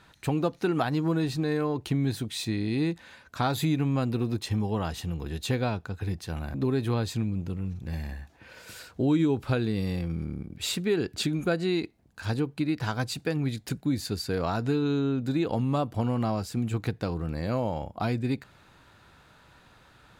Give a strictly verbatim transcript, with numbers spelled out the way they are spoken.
정답들 많이 보내시네요. 김미숙 씨. 가수 이름만 들어도 제목을 아시는 거죠. 제가 아까 그랬잖아요. 노래 좋아하시는 분들은. 네. 오이오팔 님. 십 일 지금까지 가족끼리 다 같이 백뮤직 듣고 있었어요. 아들들이 엄마 번호 나왔으면 좋겠다고 그러네요. 아이들이